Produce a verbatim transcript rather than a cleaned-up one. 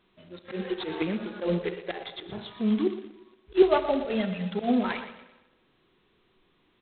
nos centros de eventos da Universidade de Passo Fundo, e o acompanhamento online.